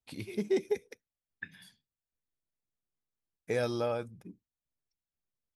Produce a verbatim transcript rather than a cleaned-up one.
يلا ودي.